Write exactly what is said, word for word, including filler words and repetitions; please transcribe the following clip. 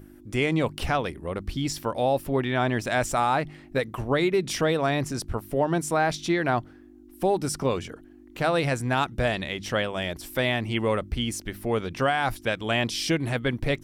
Daniel Kelly wrote a piece for All forty-niners S I that graded Trey Lance's performance last year. Now, full disclosure, Kelly has not been a Trey Lance fan. He wrote a piece before the draft that Lance shouldn't have been picked